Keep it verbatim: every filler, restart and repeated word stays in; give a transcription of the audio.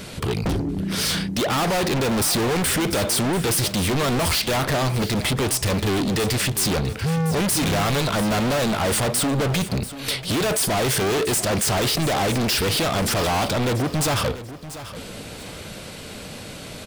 bringt. Die Arbeit in der Mission führt dazu, dass sich die Jünger noch stärker mit dem Peoples-Tempel identifizieren und sie lernen, einander in Eifer zu überbieten. Jeder Zweifel ist ein Zeichen der eigenen Schwäche, ein Verrat an der guten Sache.